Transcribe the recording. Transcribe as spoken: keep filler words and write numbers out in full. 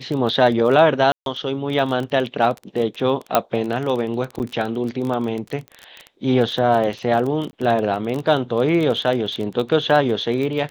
O sea, yo la verdad no soy muy amante al trap, de hecho apenas lo vengo escuchando últimamente y o sea, ese álbum la verdad me encantó y o sea, yo siento que o sea, yo seguiría